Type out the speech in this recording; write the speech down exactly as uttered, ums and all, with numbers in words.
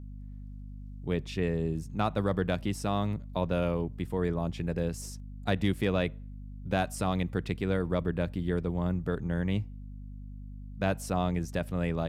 which is not the Rubber Ducky song, although before we launch into this, I do feel like that song in particular, Rubber Ducky, You're the One, Bert and Ernie, that song is definitely like